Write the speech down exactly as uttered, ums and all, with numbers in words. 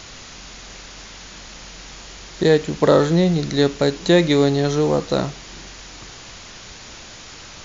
пять упражнений для подтягивания живота